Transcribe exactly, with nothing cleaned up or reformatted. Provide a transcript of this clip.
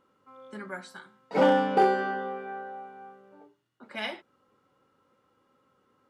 then a brush sound. Okay?